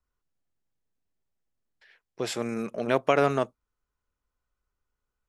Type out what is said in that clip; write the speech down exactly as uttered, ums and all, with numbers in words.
Pues un, un leopardo no,